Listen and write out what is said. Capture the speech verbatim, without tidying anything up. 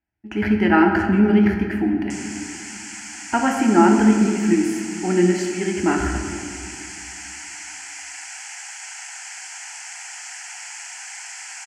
in der Rank nicht mehr richtig gefunden. Aber es sind noch andere Einflüsse, die ihnen es schwierig machen.